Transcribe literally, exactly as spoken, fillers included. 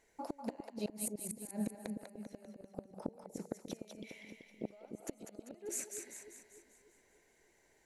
faculdade em si, sabe? Concurso, porque eu gosto de números.